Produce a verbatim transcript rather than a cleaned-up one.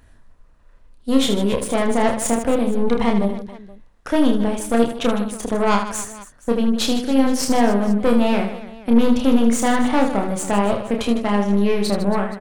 Usually it stands out separate and independent, clinging by slight joints to the rocks, living chiefly on snow and thin air, and maintaining sound health on this diet for two thousand years or more.